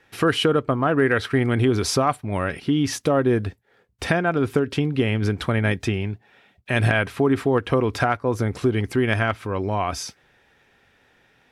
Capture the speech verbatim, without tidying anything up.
first showed up on my radar screen when he was a sophomore. He started ten out of the thirteen games in twenty nineteen and had forty-four total tackles, including three and a half for a loss.